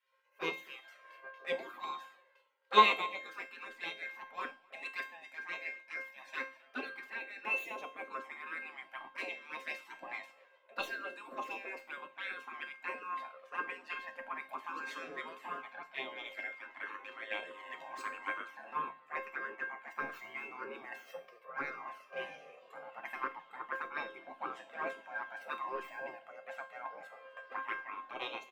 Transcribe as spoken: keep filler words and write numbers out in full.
Este, dibujos, todo cosa que no sea de Japón, en este caso que sea de Asia, o sea, todo lo que sea de Asia se puede considerar anime, pero anime no es japonés. Entonces los dibujos son más europeos, americanos, Avengers, ese tipo de cosas son dibujos. Hay una diferencia entre anime y dibujos animados. No, prácticamente porque estamos siguiendo animes subtitulados y cuando aparece la boca, aparece el dibujo, los subtítulos, puede aparecer la pronuncia anime, puede aparecer lo mismo. Por ejemplo, todas las